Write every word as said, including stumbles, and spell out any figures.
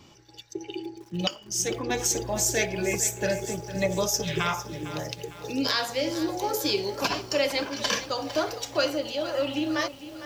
Não sei como é que você consegue ler esse negócio rápido, velho. Às vezes não consigo. Por exemplo, de um tanto de coisa ali, eu, eu li mais.